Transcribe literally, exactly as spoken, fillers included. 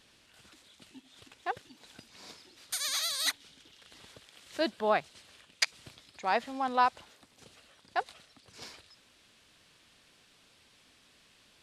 Yep. Good boy. Drive in one lap. Yep.